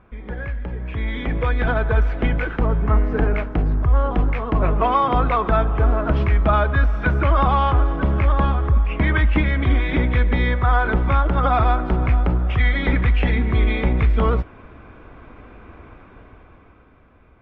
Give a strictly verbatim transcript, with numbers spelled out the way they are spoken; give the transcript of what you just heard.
باید از کی بخواد مغزرت حالا برگشتی بعد سه سال کی به کی میگه بی معرفت کی به کی میگه تو